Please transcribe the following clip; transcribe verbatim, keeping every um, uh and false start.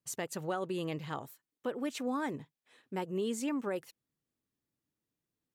aspects of well-being and health. But which one? Magnesium Breakthrough